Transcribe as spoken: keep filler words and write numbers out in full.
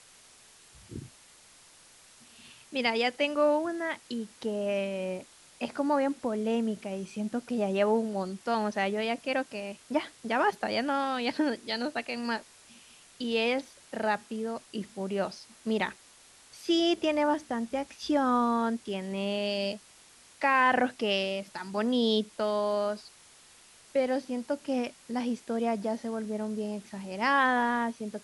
Mira, ya tengo una y que es como bien polémica y siento que ya llevo un montón. O sea, yo ya quiero que ya, ya basta, ya no, ya no, ya no saquen más. Y es Rápido y Furioso. Mira, sí tiene bastante acción, tiene carros que están bonitos, pero siento que las historias ya se volvieron bien exageradas, siento